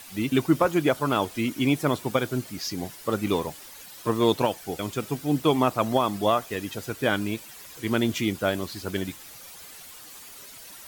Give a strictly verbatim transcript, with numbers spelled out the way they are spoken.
l'equipaggio di Afronauti iniziano a scopare tantissimo fra di loro, proprio troppo. A un certo punto Mata Mwambwa, che ha diciassette anni, rimane incinta e non si sa bene di